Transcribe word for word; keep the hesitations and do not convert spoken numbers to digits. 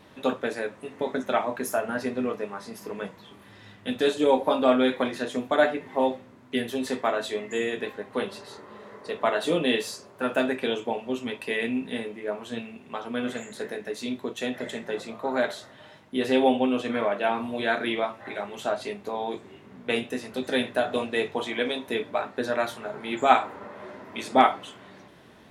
entorpecer un poco el trabajo que están haciendo los demás instrumentos. Entonces yo cuando hablo de ecualización para hip hop pienso en separación de, de frecuencias. Separación es tratar de que los bombos me queden en, digamos en, más o menos en setenta y cinco, ochenta, ochenta y cinco hertz y ese bombo no se me vaya muy arriba, digamos a ciento veinte, ciento treinta, donde posiblemente va a empezar a sonar mi bajo, mis bajos.